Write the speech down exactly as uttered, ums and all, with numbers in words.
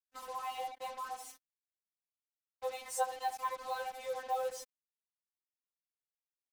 Something that's kind of cool, I don't know if you ever noticed.